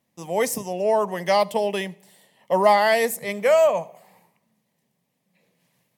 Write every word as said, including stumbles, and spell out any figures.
The voice of the Lord when God told him, "Arise and go."